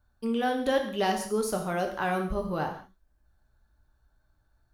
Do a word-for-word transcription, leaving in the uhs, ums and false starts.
ইংলণ্ডত Glasgow চহৰত আৰম্ভ হোৱা